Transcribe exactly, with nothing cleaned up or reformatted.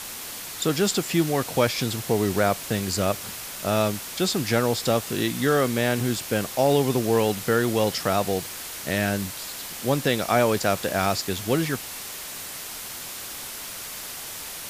So just a few more questions before we wrap things up. Um, just some general stuff. You're a man who's been all over the world, very well traveled. And one thing I always have to ask is, what is your